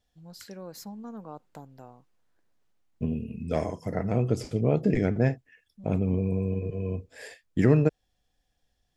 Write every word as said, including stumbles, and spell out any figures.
面白い。そんなのがあったんだ。うん、だからなんかそのあたりがね、あのうん。ーいろんな